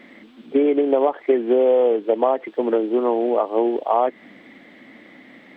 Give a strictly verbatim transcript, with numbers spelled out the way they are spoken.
دې نه وخت کې زما چې کوم رنځونه وو هغه آرټ